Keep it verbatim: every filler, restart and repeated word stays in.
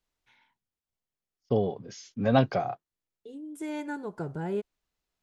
そうですね。なんか、印税なのか、倍